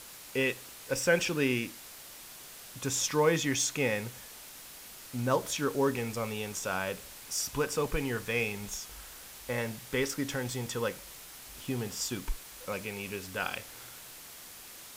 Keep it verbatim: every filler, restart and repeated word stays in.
it essentially destroys your skin, melts your organs on the inside, splits open your veins, and basically turns you into like human soup, like, and you just die.